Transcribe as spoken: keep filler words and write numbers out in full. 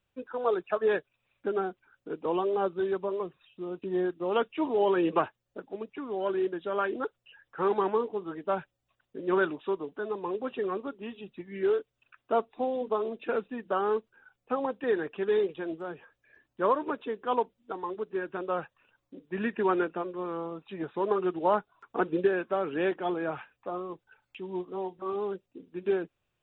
정말 차비에 그는 돌랑아즈 여방을 저기 돌아 쭉 올라이봐. 그러면 쭉 올라이는데 잘라이나 강마만 거기다 요에 룩소도 때는 망보신 안도 디지 지금 다 통당 철시당 정말 때는 개인 전자 여러 번째 깔로 망보대 단다 딜리티 원에 단도 지금 소나가도와 아 근데 다 레갈이야 다 주고 근데